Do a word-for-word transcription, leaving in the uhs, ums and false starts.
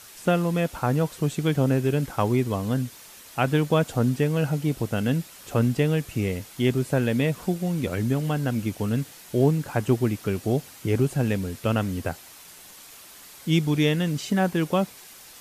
압살롬의 반역 소식을 전해들은 다윗 왕은 아들과 전쟁을 하기보다는 전쟁을 피해 예루살렘에 후궁 열 명만 남기고는 온 가족을 이끌고 예루살렘을 떠납니다. 이 무리에는 신하들과